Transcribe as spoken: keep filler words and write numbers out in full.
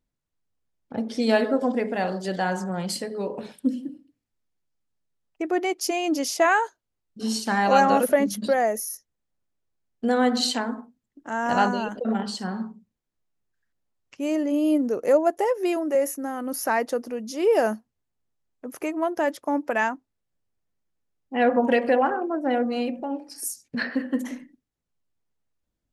Aqui, olha o que eu comprei pra ela no Dia das Mães. Chegou. Que bonitinho, de chá? De chá, Ou ela é uma adora French tomar. press? Não, é de chá. Ela adora Ah, tomar chá. que lindo. Eu até vi um desse na- no site outro dia. Eu fiquei com vontade de comprar. Aí eu comprei pela Amazon, eu ganhei pontos.